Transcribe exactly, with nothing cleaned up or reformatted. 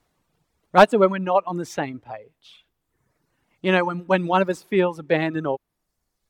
Right? So when we're not on the same page, you know, when, when one of us feels abandoned or